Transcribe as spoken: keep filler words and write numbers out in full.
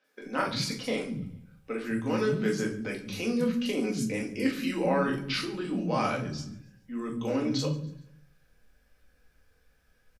Not just a king, but if you're going to visit the King of Kings, and if you are truly wise, you are going to